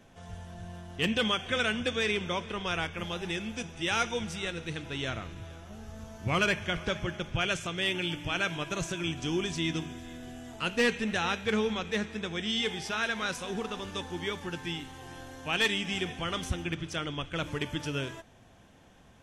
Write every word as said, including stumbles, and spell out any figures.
എന്റെ മക്കളെ രണ്ടുപേരെയും ഡോക്ടർമാരാക്കണം, അതിന് എന്ത് ത്യാഗവും ചെയ്യാൻ അദ്ദേഹം തയ്യാറാണ്. വളരെ കഷ്ടപ്പെട്ട് പല സമയങ്ങളിൽ പല മദ്രസകളിൽ ജോലി ചെയ്തും അദ്ദേഹത്തിന്റെ ആഗ്രഹവും അദ്ദേഹത്തിന്റെ വലിയ വിശാലമായ സൗഹൃദ ബന്ധമൊക്കെ ഉപയോഗപ്പെടുത്തി പല രീതിയിലും പണം സംഘടിപ്പിച്ചാണ് മക്കളെ പഠിപ്പിച്ചത്.